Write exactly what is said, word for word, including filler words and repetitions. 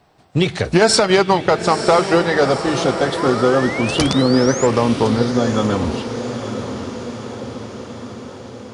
Nikad. Jesam jednom kad sam tražio od njega da piše tekstove za Veliku Srbiju, on je rekao da on to ne zna i da ne može.